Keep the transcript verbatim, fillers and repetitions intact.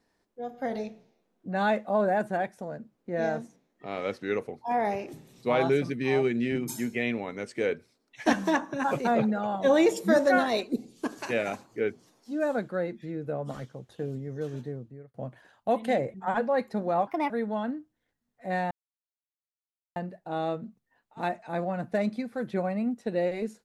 Real pretty. Nice. Oh, that's excellent. Yes. Yeah. Oh, that's beautiful. All right. So awesome. I lose a view and you you gain one. That's good. I know. At least for you the got, night. Yeah, good. You have a great view though, Michael, too. You really do. A beautiful one. Okay, I'd like to welcome everyone. And, and um, I, I want to thank you for joining today's